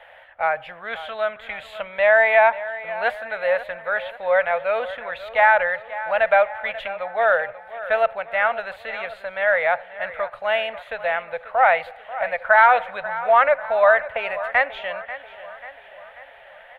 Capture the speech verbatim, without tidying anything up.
Uh, Jerusalem to Samaria, and listen to this in verse four. Now those who were scattered went about preaching the word. Philip went down to the city of Samaria and proclaimed to them the Christ, and the crowds with one accord paid attention